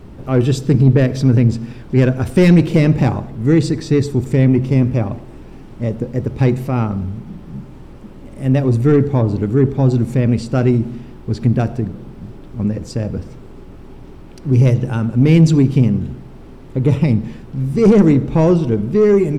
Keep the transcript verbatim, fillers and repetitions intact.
I was just thinking back some of the things. We had a, a family camp out, very successful family camp out at the, at the Pate Farm. And that was very positive. Very positive family study was conducted on that Sabbath. We had um, a men's weekend. Again, very positive, very